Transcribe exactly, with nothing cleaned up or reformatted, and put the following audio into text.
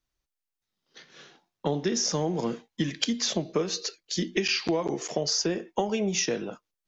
En décembre, il quitte son poste qui échoit au Français Henri Michel.